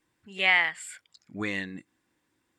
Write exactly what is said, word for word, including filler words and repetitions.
Yes. When